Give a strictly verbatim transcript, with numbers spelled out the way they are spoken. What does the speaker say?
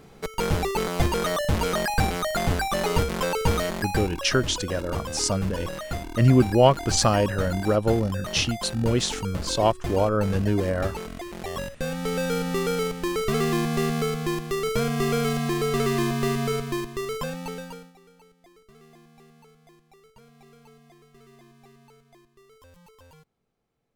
We'd go to church together on Sunday, and he would walk beside her and revel in her cheeks moist from the soft water and the new air.